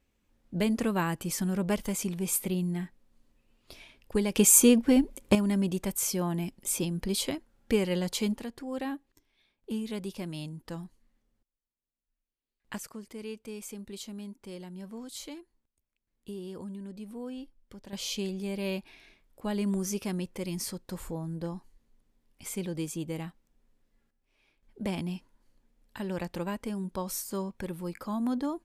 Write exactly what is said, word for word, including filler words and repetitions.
Bentrovati, sono Roberta Silvestrin. Quella che segue è una meditazione semplice per la centratura e il radicamento. Ascolterete semplicemente la mia voce e ognuno di voi potrà scegliere quale musica mettere in sottofondo, se lo desidera. Bene, allora trovate un posto per voi comodo